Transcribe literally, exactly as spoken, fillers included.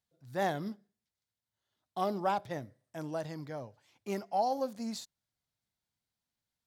them, unwrap him and let him go. In all of these